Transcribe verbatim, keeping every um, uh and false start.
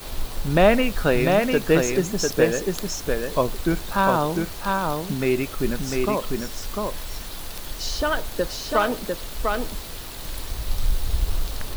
Many claim Many that, this, claim is the that spirit this is the spirit of Ufao, Ufao, Mary Queen of Mary Scots. Queen of Scots. Shut the front, Shut the front